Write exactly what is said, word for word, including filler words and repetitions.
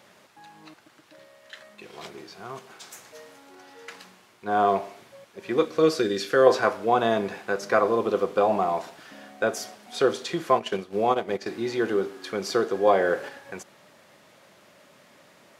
Get one of these out. Now, if you look closely, these ferrules have one end that's got a little bit of a bell mouth. That serves two functions. One, it makes it easier to, to insert the wire. And